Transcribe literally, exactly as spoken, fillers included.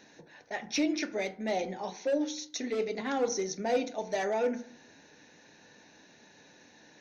that gingerbread men are forced to live in houses made of their own